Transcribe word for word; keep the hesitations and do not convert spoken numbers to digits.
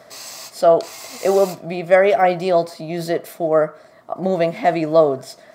So it will be very ideal to use it for moving heavy loads.